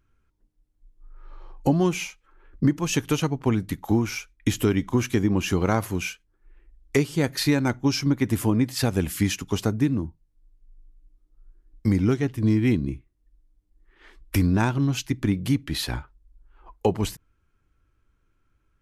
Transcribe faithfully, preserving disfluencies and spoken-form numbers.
Όμως, μήπως εκτός από πολιτικούς, ιστορικούς και δημοσιογράφους, έχει αξία να ακούσουμε και τη φωνή της αδελφής του Κωνσταντίνου? Μιλώ για την Ειρήνη, την άγνωστη πριγκίπισσα, όπως